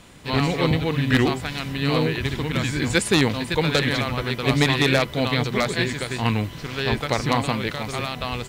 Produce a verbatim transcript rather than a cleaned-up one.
Nous, au niveau du bureau, nous essayons, comme d'habitude, de mériter la confiance placée en nous, donc par l'ensemble des conseils.